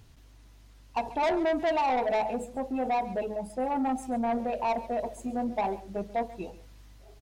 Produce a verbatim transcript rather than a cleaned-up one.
Actualmente la obra es propiedad del Museo Nacional de Arte Occidental de Tokio.